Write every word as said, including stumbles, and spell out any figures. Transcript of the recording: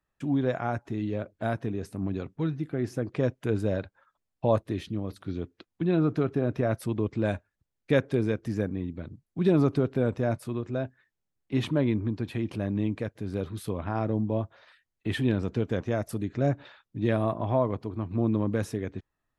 és újra átélje, átéli ezt a magyar politika, hiszen kétezer-hat és nyolc között ugyanez a történet játszódott le, kétezer-tizennégyben ugyanez a történet játszódott le, és megint, mint hogyha itt lennénk kétezer-huszonháromban, és ugyanez a történet játszódik le. Ugye a, a hallgatóknak mondom a beszélgetés